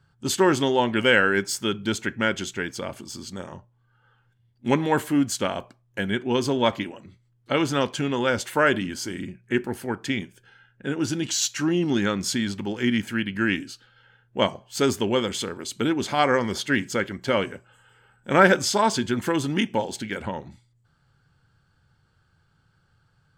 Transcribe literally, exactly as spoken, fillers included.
The store is no longer there. It's the district magistrate's offices now. One more food stop, and it was a lucky one. I was in Altoona last Friday, you see, April fourteenth, and it was an extremely unseasonable eighty-three degrees. Well, says the weather service, but it was hotter on the streets, I can tell you. And I had sausage and frozen meatballs to get home.